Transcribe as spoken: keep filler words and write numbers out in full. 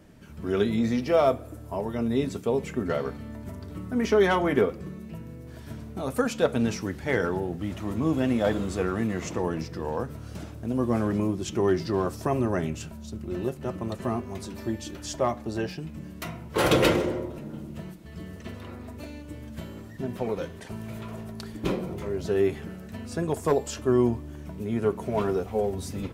Really easy job. All we're going to need is a Phillips screwdriver. Let me show you how we do it. Now the first step in this repair will be to remove any items that are in your storage drawer, and then we're going to remove the storage drawer from the range. Simply lift up on the front once it's reached its stop position, and then pull it out. There's a single Phillips screw in either corner that holds the